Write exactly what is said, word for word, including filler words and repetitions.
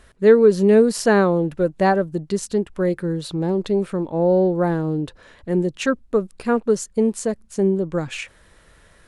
There was no sound but that of the distant breakers mounting from all round, and the chirp of countless insects in the brush.